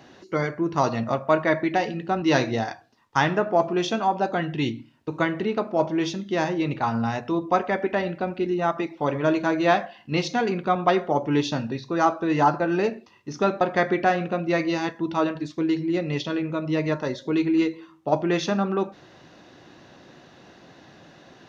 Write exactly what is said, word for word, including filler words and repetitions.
Two thousand और per capita income दिया गया है। Find the population of the country, तो कंट्री का पॉपुलेशन क्या है ये निकालना है। तो पर कैपिटा इनकम के लिए यहाँ पे एक फॉर्मूला लिखा गया है नेशनल इनकम बाय पॉपुलेशन, तो इसको आप याद कर ले। इसका पर कैपिटा इनकम दिया गया है टू थाउजेंड, तो इसको लिख लिए। नेशनल इनकम दिया गया था, इसको लिख लिए। पॉपुलेशन हम लोग